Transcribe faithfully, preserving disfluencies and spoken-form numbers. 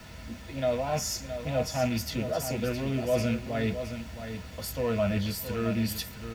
you know, last you know time these two wrestled, there really wasn't like a storyline. They just threw these two